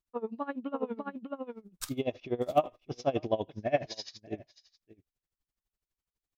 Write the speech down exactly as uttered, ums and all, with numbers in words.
mind blown, mind blown. Yeah, if you're up beside Loch Ness,